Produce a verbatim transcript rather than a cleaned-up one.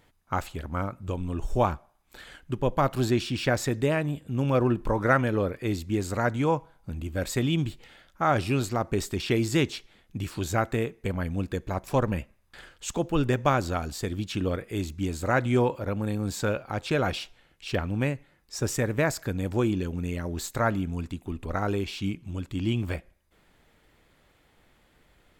afirma domnul Hua. După patruzeci și șase de ani, numărul programelor S B S Radio, în diverse limbi, a ajuns la peste șaizeci, difuzate pe mai multe platforme. Scopul de bază al serviciilor S B S Radio rămâne însă același, și anume să servească nevoile unei Australii multiculturale și multilingve.